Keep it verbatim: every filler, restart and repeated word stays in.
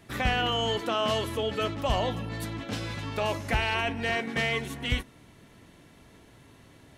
Geld al zonder pand, toch kan een mens niet